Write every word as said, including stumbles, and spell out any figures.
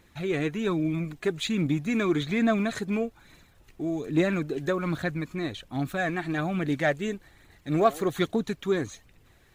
هي هذه ومكبشين بيدينا ورجلينا ونخدموا، ولانه الدوله ما خدمتناش، انفان نحن هما اللي قاعدين نوفروا في قوت التوانسه.